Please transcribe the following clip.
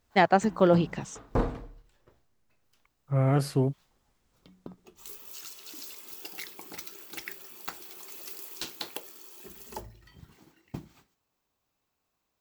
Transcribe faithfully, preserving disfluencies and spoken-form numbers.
datas ecológicas. Ah, su.